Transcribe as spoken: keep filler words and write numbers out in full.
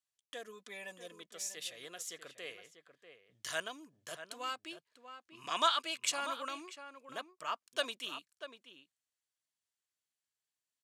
रूपेण निर्मितस्य शयनस्य कृते धनं दत्त्वापि मम अपेक्षानुगुणं न प्राप्तमिति